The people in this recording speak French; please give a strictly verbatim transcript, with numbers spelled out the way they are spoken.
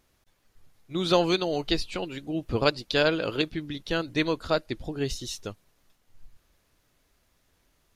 Nous en venons aux questions du groupe radical, républicain, démocrate et progressiste.